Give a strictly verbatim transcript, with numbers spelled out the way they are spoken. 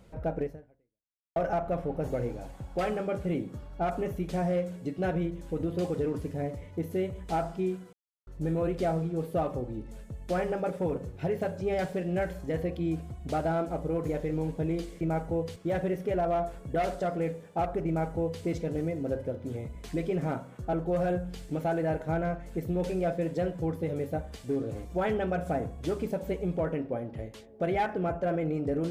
आपका प्रेशर हटेगा और आपका फोकस बढ़ेगा। पॉइंट नंबर थ्री, आपने सीखा है जितना भी वो दूसरों को जरूर सिखाएं, इससे आपकी मेमोरी क्या होगी, वो साफ होगी। पॉइंट नंबर फोर, हरी सब्जियां या फिर नट्स जैसे कि बादाम, अखरोट या फिर मूंगफली दिमाग को या फिर इसके अलावा डार्क चॉकलेट आपके दिमाग को तेज करने में मदद करती हैं। लेकिन हाँ, अल्कोहल, मसालेदार खाना, स्मोकिंग या फिर जंक फूड से हमेशा दूर रहें। पॉइंट नंबर फाइव, जो कि सबसे इम्पोर्टेंट पॉइंट है, पर्याप्त मात्रा में नींद जरूर